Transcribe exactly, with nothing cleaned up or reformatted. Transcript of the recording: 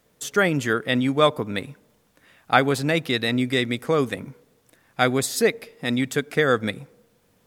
stranger, and you welcomed me. I was naked, and you gave me clothing. I was sick, and you took care of me.